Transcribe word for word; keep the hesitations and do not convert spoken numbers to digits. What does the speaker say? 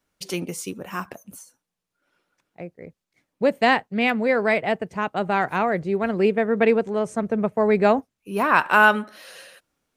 interesting to see what happens. I agree. With that, ma'am, we are right at the top of our hour. Do you want to leave everybody with a little something before we go? Yeah. Um,